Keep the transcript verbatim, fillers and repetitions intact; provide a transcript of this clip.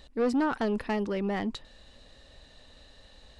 It was not unkindly meant.